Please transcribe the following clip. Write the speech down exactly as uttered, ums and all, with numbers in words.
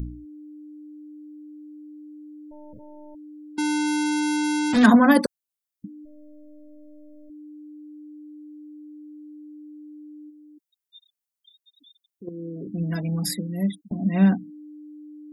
はまないとになりますよね。そうね。